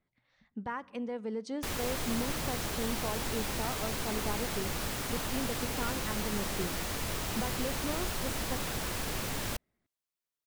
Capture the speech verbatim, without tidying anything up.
Back in their villages, there is no such thing called ekta or solidarity between the Kisan and the Mazdoor. But listeners, this